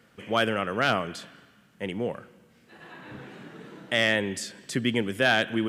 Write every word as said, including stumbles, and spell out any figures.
why they're not around anymore. And to begin with that, we would